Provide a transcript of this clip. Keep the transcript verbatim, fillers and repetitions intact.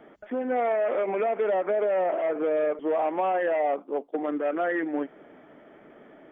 این ملاقات اگر از زعمای و قماندانای